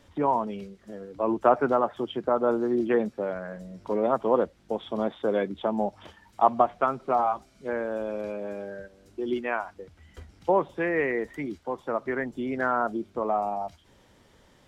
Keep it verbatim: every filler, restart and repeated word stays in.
azioni eh, valutate dalla società, dalla dirigenza eh, con l'allenatore possono essere, diciamo, abbastanza eh, delineate. Forse sì, forse la Fiorentina, visto la